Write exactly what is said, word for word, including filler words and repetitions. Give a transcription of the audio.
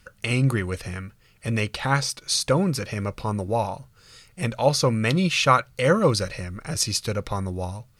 angry with him, and they cast stones at him upon the wall. And also many shot arrows at him as he stood upon the wall.